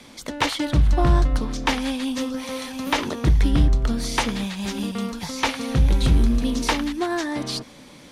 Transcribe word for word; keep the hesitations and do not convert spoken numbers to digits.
It's the pressure to walk away from what the people say, but you mean so much